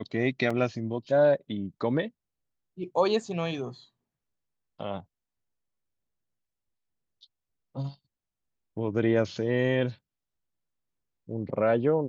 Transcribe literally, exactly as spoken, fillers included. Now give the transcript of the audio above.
Ok, que habla sin boca y come. Y oye sin oídos. Ah, ah, podría ser un rayo,